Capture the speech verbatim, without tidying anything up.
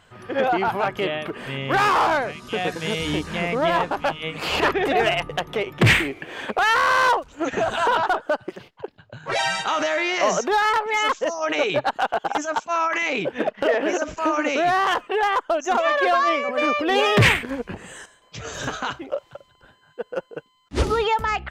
You fucking roar! Get me, you can't get me. Damn it, I can't get you. Oh! Oh, there he is! Oh, no, He's a phony! He's a phony! He's a phony! No, no, don't kill me! Please! Look at my